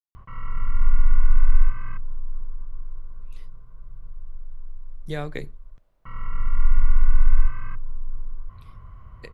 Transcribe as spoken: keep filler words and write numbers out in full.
Ya, ok.